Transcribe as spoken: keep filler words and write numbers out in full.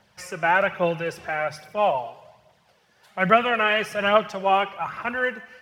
sabbatical this past fall. My brother and I set out to walk one hundred